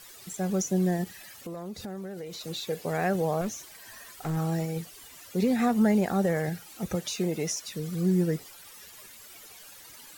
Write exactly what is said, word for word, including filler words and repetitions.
I was in a long-term relationship where I was. I we didn't have many other opportunities to really